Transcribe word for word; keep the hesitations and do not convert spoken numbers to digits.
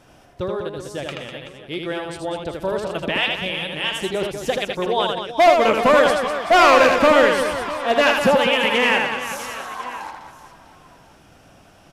Third in the second inning. He grounds one to first on a backhand. Nasty goes to second for one. Over to first. Over to first. And that's how the inning ends.